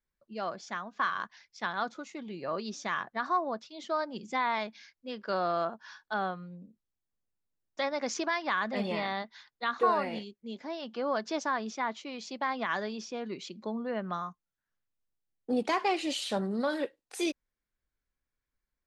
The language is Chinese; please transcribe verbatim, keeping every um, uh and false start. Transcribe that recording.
有想法想要出去旅游一下。然后我听说你在那个嗯，在那个西班牙那哎呀，边，然后对。你你可以给我介绍一下去西班牙的一些旅行攻略吗？你大概是什么